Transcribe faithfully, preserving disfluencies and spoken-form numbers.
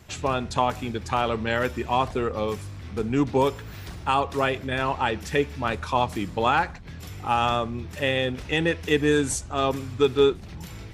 Fun talking to Tyler Merritt, the author of the new book out right now, I Take My Coffee Black. Um, and in it, it is um, the, the